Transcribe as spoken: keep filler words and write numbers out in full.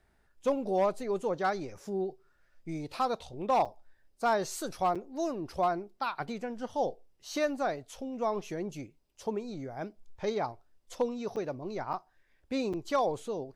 中国自由作家野夫与他的同道在四川汶川大地震之后，先在村庄选举出名议员，培养村议会的萌芽，并教授